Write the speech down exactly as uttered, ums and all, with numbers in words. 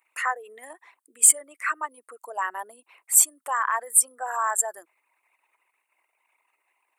थारैनो बिसोरनि खामानिफोरखौ लानानै सिन्ता आरो जिंगा जादों।